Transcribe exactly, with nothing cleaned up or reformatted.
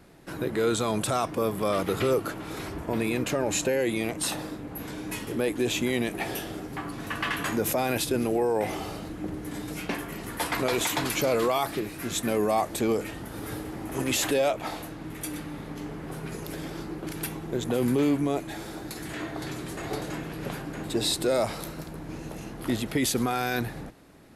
that goes on top of uh, the hook on the internal stair units that make this unit the finest in the world. Notice when you try to rock it, there's no rock to it. When you step, there's no movement. Just uh, gives you peace of mind.